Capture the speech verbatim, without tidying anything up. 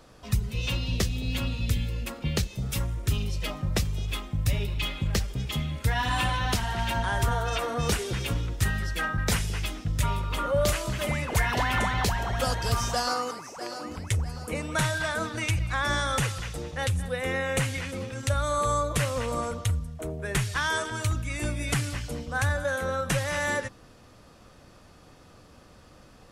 In my lovely arms, that's where you belong. But I will give you my love.